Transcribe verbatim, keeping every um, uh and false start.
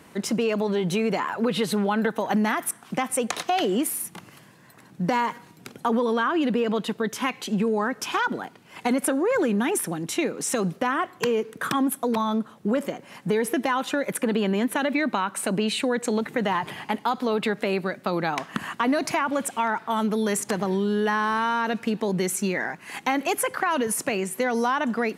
to be able to do that, which is wonderful. And that's, that's a case that will allow you to be able to protect your tablet. And it's a really nice one too. So that it comes along with it. There's the voucher. It's gonna be in the inside of your box, so be sure to look for that and upload your favorite photo. I know tablets are on the list of a lot of people this year. And it's a crowded space. There are a lot of great